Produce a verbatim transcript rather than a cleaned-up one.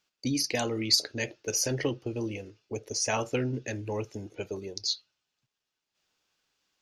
These galleries connect the central pavilion with the southern and northern pavilions.